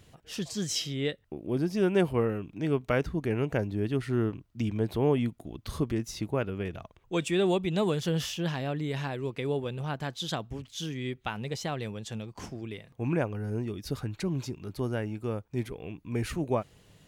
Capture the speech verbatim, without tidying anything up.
是志奇。我就记得那会儿那个白兔给人感觉就是里面总有一股特别奇怪的味道。我觉得我比那纹身师还要厉害，如果给我纹的话，他至少不至于把那个笑脸纹成了个哭脸。我们两个人有一次很正经的坐在一个那种美术馆，